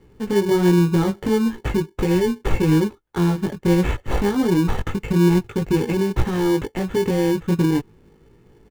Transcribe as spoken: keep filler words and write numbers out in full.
Everyone, welcome to day two of this challenge to connect with your inner child every day for the next